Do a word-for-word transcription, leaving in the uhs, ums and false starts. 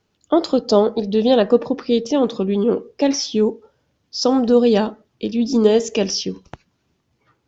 Entre-temps, il devient la copropriété entre l'Union Calcio Sampdoria et l'Udinese Calcio.